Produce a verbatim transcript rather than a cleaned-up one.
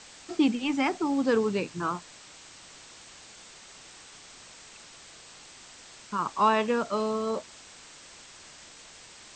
Series है तो वो जरूर देखना। हाँ और